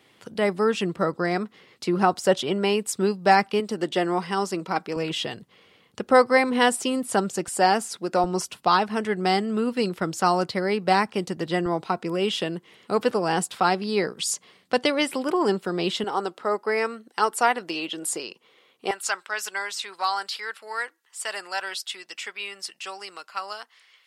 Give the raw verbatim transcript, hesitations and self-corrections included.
diversion program to help such inmates move back into the general housing population. The program has seen some success, with almost five hundred men moving from solitary back into the general population over the last five years. But there is little information on the program outside of the agency, and some prisoners who volunteered for it said in letters to the Tribune's Jolie McCullough